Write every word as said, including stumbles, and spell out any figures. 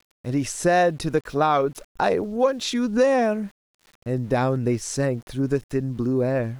And he said to the clouds, I want you there. And down they sank through the thin blue air.